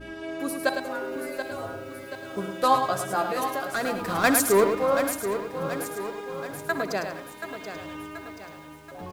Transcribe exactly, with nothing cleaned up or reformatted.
पुस्तक उठतो अस्ताव्यस्त आणि घाण स्टोर घाण स्टोर घाण स्टोर मजा मजा